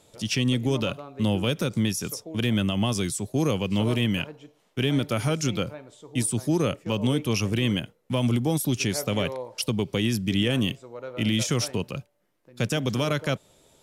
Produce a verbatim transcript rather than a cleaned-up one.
в течение года, но в этот месяц время намаза и сухура в одно время. Время тахаджуда и сухура в одно и то же время. Вам в любом случае вставать, чтобы поесть бирьяни или еще что-то. Хотя бы два раката.